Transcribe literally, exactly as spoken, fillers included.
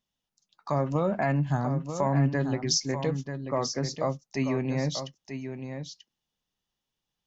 Carver and Ham formed the Legislative Caucus of the Unionist